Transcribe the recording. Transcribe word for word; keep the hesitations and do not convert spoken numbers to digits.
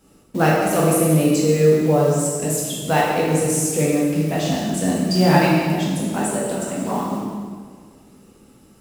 like, because obviously Me Too was, a, like, it was a string of confessions and yeah. having confessions implies that it does something wrong.